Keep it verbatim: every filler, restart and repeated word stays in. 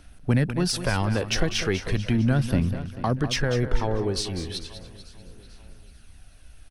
When it was found that treachery could do nothing, arbitrary power was used.